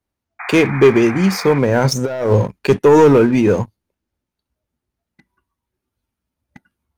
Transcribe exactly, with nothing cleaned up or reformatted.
Qué bebedizo me has dado, que todo lo olvido.